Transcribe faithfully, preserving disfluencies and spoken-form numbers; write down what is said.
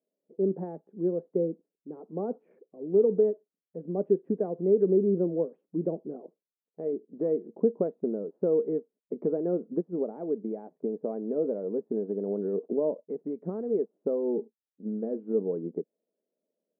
impact real estate? Not much, a little bit, as much as two thousand eight, or maybe even worse. We don't know. Hey, Jay, quick question though. So if, because I know this is what I would be asking, so I know that our listeners are going to wonder, well, if the economy is so measurable, you could